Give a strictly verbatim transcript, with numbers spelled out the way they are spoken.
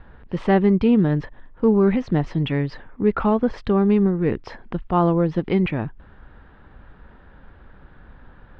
The seven demons, who were his messengers, recall the stormy Maruts, the followers of Indra.